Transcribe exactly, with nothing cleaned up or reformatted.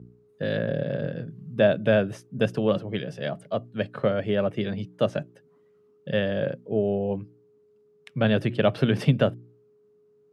eh, det, det, det stora som skiljer sig. Att, att Växjö hela tiden hittar sätt. Eh, och, men jag tycker absolut inte att